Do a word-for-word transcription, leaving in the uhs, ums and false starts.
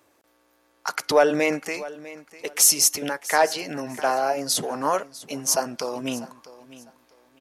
Actualmente existe una calle nombrada en su honor en Santo Domingo.